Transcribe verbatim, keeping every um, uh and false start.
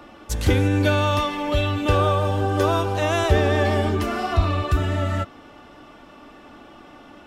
Kingdom will know no end.